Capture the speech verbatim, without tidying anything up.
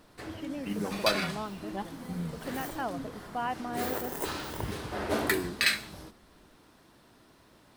She knew she was taking a long distance. But could not tell if it was five miles or